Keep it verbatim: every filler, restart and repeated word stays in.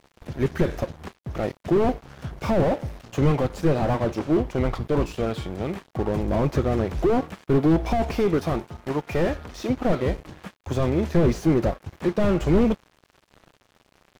리플렉터가 있고 파워, 조명과 틀에 달아가지고 조명 각도를 조절할 수 있는 그런 마운트가 하나 있고, 그리고 파워 케이블 선, 이렇게 심플하게 구성이 되어 있습니다. 일단 조명부터